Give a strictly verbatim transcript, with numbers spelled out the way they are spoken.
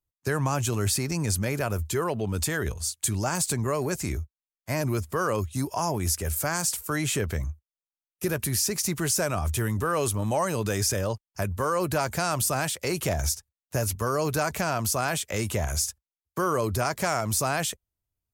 Their modular seating is made out of durable materials to last and grow with you. And with Burrow, you always get fast, free shipping. Get up to sixty percent off during Burrow's Memorial Day sale at burrow.com slash ACAST. That's burrow.com slash ACAST. burrow.com slash